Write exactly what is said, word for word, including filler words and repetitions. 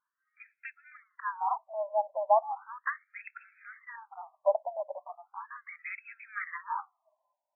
Me he comunicado mediante varias rutas del consorcio de transporte metropolitano de Lérida de Málaga.